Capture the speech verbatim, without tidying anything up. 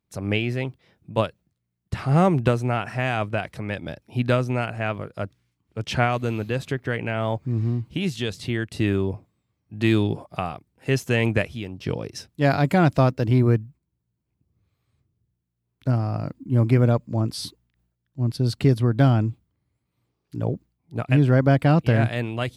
It's amazing. But Tom does not have that commitment. He does not have a, a, a child in the district right now. Mm-hmm. He's just here to do uh, his thing that he enjoys. Yeah, I kind of thought that he would, uh, you know, give it up once once his kids were done. Nope. No, he was right back out there. Yeah, and like